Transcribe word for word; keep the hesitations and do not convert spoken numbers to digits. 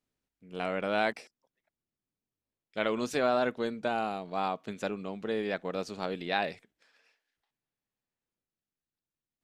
La verdad, que, claro, uno se va a dar cuenta, va a pensar un nombre de acuerdo a sus habilidades.